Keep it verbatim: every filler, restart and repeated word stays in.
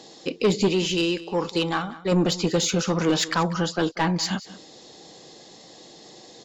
és dirigir i coordinar la investigació sobre les causes del càncer.